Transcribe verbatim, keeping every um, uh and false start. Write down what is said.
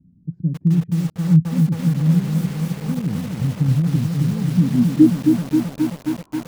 expectations,